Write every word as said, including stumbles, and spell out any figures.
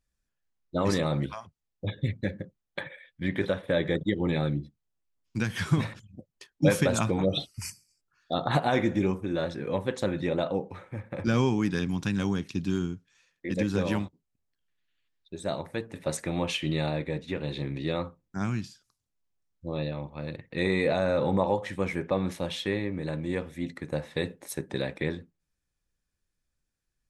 Là, Et on est c'est amis. ça. Vu que tu as fait Agadir, on est amis. D'accord. Où Ouais, fait parce que là? moi, je... Ah, Agadir, au village. En fait, ça veut dire là-haut. Là-haut, oui, dans les montagnes là-haut avec les deux, les deux avions. Exactement. C'est ça. En fait, parce que moi, je suis né à Agadir et j'aime bien. Ah oui. Ouais, en vrai. Et euh, au Maroc, tu vois, je vais pas me fâcher, mais la meilleure ville que tu as faite, c'était laquelle?